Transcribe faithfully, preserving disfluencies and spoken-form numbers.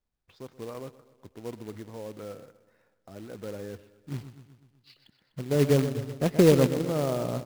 صرت بالك كنت برضه بجيبها واقعد اعلق بيها العيال. والله جامد يا اخي، ربنا